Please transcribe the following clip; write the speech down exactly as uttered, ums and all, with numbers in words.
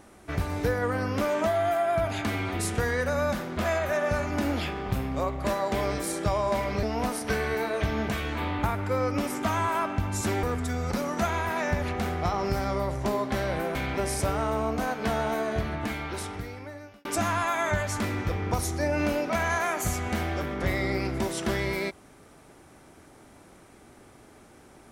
There in the road, straight ahead, a car was stalling, was dead. I couldn't stop, swerved to the right. I'll never forget the sound that night, the screaming tires, the busting glass, the painful scream.